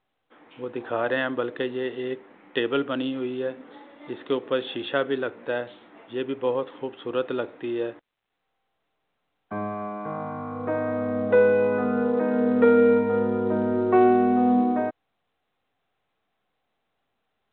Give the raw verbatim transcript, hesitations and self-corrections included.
वो दिखा रहे हैं, बल्कि ये एक टेबल बनी हुई है, इसके ऊपर शीशा भी लगता है, ये भी बहुत खूबसूरत लगती है।